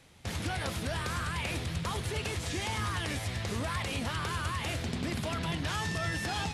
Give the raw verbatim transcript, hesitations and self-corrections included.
Gonna fly, I'll take a chance, riding high before my numbers up.